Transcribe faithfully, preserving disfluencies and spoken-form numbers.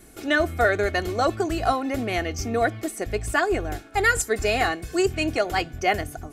No further than locally owned and managed North Pacific Cellular. And as for Dan, we think you'll like Dennis a